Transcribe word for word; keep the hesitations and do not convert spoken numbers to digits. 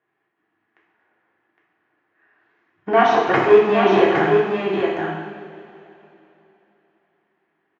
наше последнее лето